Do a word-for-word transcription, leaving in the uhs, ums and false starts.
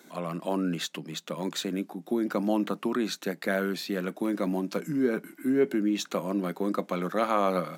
alan onnistumista? Onko se niin kuin, kuinka monta turistia käy siellä, kuinka monta yö, yöpymistä on vai kuinka paljon rahaa